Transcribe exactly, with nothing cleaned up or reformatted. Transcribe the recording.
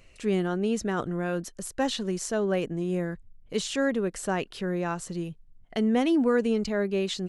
Pedestrian on these mountain roads, especially so late in the year, is sure to excite curiosity, and many worthy interrogations